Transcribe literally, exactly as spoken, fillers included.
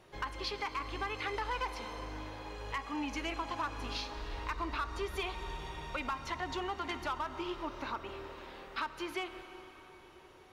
আজকে সেটা একেবারে ঠান্ডা হয়ে গেছে। এখন নিজেদের কথা ভাবছিস, এখন ভাবছিস যে ওই বাচ্চাটার জন্য তোদের জবাবদিহি করতে হবে, ভাবছিস যে